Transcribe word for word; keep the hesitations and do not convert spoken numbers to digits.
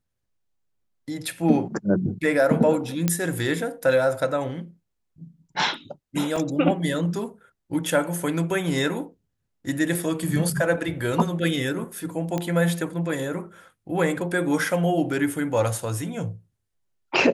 E, tipo, pegaram um baldinho de cerveja, tá ligado? Cada um. E em algum momento, o Thiago foi no banheiro e dele falou que viu uns caras brigando no banheiro, ficou um pouquinho mais de tempo no banheiro. O Enkel pegou, chamou o Uber e foi embora sozinho?